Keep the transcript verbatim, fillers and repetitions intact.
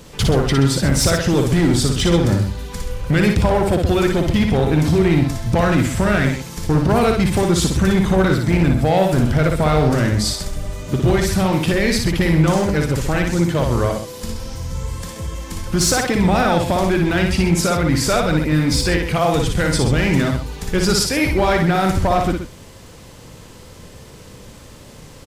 tortures, and sexual abuse of children. Many powerful political people, including Barney Frank, were brought up before the Supreme Court as being involved in pedophile rings. The Boys Town case became known as the Franklin cover-up. The Second Mile, founded in nineteen seventy-seven in State College, Pennsylvania, is a statewide nonprofit